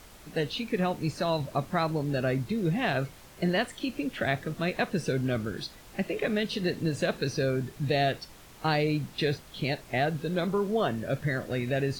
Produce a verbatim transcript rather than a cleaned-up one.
that she could help me solve a problem that I do have, and that's keeping track of my episode numbers. I think I mentioned it in this episode that I just can't add the number one, apparently. That is